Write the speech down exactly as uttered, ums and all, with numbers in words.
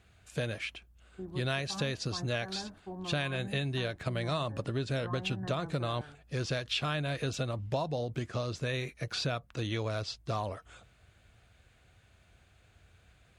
finished. The United States is next, China and India coming on. But the reason I had Richard Duncan on is that China is in a bubble because they accept the U S dollar.